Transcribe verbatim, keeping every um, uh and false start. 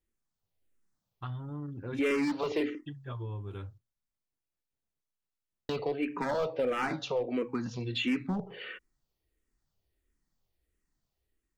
Ah, eu E acho que aí você eu vi a obra. com ricota, light ou alguma coisa assim do tipo.